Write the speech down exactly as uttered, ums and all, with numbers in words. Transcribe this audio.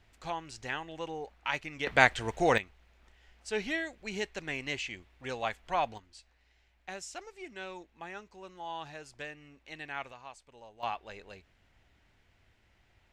calms down a little, I can get back to recording. So here we hit the main issue, real-life problems. As some of you know, my uncle-in-law has been in and out of the hospital a lot lately.